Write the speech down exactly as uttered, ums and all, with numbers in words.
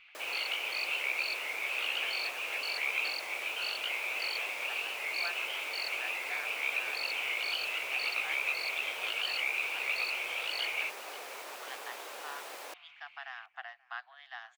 Para, para el pago de las